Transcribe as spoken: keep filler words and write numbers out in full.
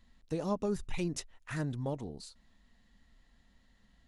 They are both paint and models.